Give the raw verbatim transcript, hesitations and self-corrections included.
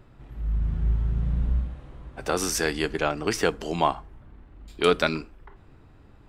Das ist ja hier wieder ein richtiger Brummer. Ja, dann